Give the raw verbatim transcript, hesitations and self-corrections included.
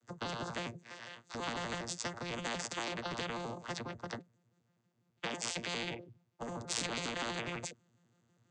복잡하거든. 이번에는 진짜 그 옛날 스타일을 그대로 가지고 있거든. 에이치비 오 칠일이라는 거지.